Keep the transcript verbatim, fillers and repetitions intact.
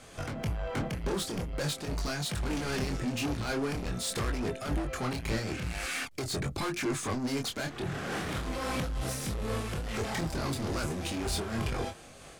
Boasting a best-in-class twenty-nine M P G highway and starting at under twenty K. It's a departure from the expected. The two thousand eleven Kia Sorento.